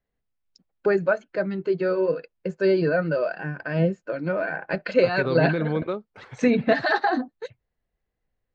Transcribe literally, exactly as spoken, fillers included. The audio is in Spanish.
Pues básicamente yo estoy ayudando a, a esto, ¿no? A, a ¿A que crearla. domine el mundo? Sí.